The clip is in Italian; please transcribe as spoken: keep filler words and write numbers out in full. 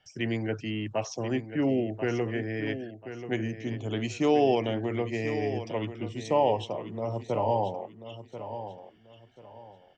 streaming ti passano di più, quello che vedi di più in televisione, quello che trovi più sui social, però